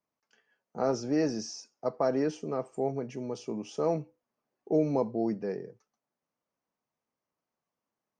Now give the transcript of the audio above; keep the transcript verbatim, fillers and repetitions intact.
Às vezes, apareço na forma de uma solução ou uma boa ideia.